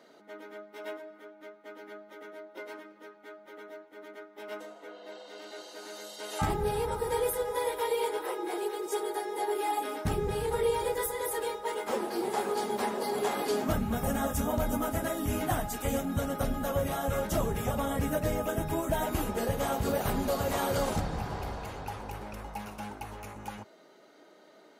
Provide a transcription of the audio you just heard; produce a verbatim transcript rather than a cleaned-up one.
ಮನ್ಮಥನಾಚುವ ಮಧುಮಗನಲ್ಲಿ ನಾಚಿಕೆಯೊಂದನ್ನು ತಂದವರ್ಯಾರೋ, ಜೋಡಿಯ ಮಾಡಿದ ದೇವರು ಕೂಡ ನೀ ಬೆರಗಾಗುವೆ ಅಂದವರ್ಯಾರೋ.